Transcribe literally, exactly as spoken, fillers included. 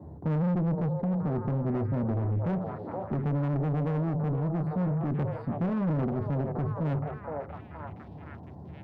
Parmi les questions sur lesquelles vous laissez de la réponse, et que nous vous avons que vous aussi qui participez, nous adressons votre question